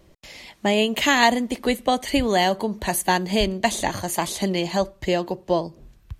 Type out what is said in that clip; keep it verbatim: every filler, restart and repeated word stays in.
Mae ein car yn digwydd bod rhywle o gwmpas fan hyn bellach os all hynny helpu o gwbl.